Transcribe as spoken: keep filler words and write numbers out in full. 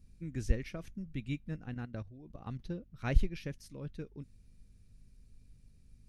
Gesellschaften begegnen einander hohe Beamte, reiche Geschäftsleute und